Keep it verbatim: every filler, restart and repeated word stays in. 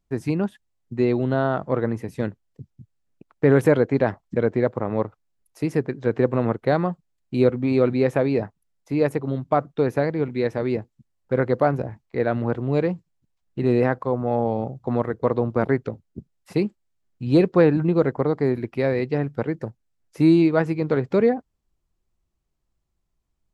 asesinos de una organización. Pero él se retira, se retira por amor. Sí, se te- retira por una mujer que ama y olvi- olvida esa vida. Sí, hace como un pacto de sangre y olvida esa vida. Pero ¿qué pasa? Que la mujer muere y le deja como, como recuerdo a un perrito. ¿Sí? Y él, pues, el único recuerdo que le queda de ella es el perrito. Sí, va siguiendo la historia.